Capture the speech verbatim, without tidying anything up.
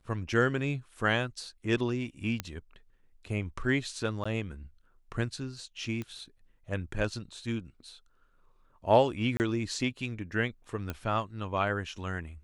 From Germany, France, Italy, Egypt came priests and laymen, princes, chiefs, and peasant students, all eagerly seeking to drink from the fountain of Irish learning.